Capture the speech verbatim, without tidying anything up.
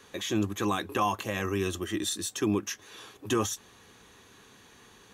sections which are like dark areas, which is, is too much dust.